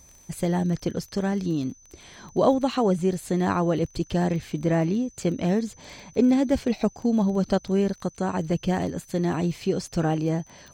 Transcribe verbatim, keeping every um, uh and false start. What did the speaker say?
سلامة الأستراليين. وأوضح وزير الصناعة والابتكار الفيدرالي تيم إيرز إن هدف الحكومة هو تطوير قطاع الذكاء الاصطناعي في أستراليا